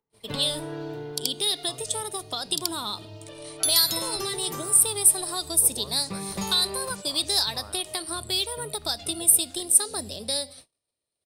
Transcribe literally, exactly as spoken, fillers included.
ඊට ප්‍රතිචාරද දක්වා තිබුණා. මේ අතර ඕමානයේ ගෘහ සේවය සලහා ගොස් සිටින කාන්තාවක් විවිධ අඩත්තෙට්ටම් හා පීඩාවන්ට පත්වීමේ සිද්ධීන් සම්බන්ධයෙන්